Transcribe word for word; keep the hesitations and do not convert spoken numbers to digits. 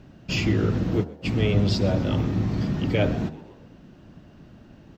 shear, which means that um, you got